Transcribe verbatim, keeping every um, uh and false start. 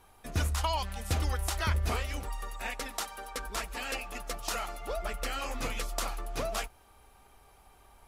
Just talking, Stuart Scott. Why you acting like I ain't get the drop? Like I don't know your spot. Like